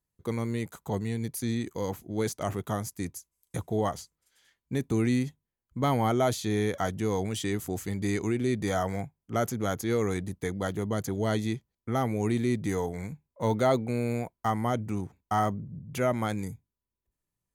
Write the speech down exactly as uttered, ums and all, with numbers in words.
Economic Community of West African States (ECOWAS) nítorí báwọn aláṣẹ àjọ ọ̀hún ṣe fòfin de orílẹ̀-èdè àwọn látìgbà tí ọ̀rọ̀ ìdìtẹ̀gbàjọba ti wáyé láwọn orílẹ̀-èdè ọ̀hún. Ọ̀gágun Ahmadu Abdramani